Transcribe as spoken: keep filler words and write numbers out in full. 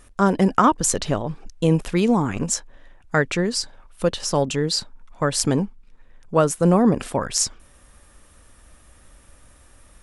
On an opposite hill, in three lines, archers, foot soldiers, horsemen, was the Norman force.